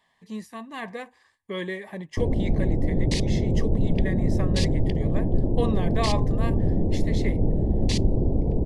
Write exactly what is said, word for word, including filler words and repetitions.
İnsanlar da böyle hani çok iyi kaliteli, bu işi çok iyi bilen insanları getiriyorlar. Onlar da altına işte şey